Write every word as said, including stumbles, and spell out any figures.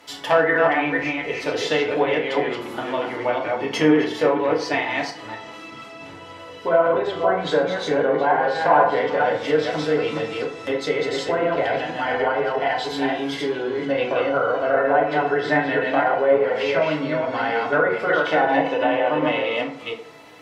target range, it's a safe way to unload your weapon. The two is still the same. Well, this brings us to the last project that I just completed. It's a display cabinet my wife asked me to make for her, but I'd like to present it by way of showing you my very first cabinet that I ever made.